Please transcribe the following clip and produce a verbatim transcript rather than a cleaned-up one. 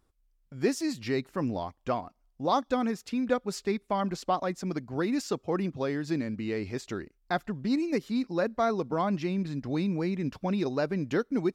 This is Jake from Locked On. Locked On has teamed up with State Farm to spotlight some of the greatest supporting players in N B A history. After beating the Heat led by LeBron James and Dwayne Wade in twenty eleven, Dirk Nowitzki